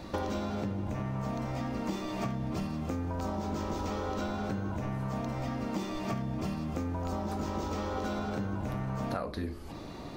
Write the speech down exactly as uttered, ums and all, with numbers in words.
That'll do.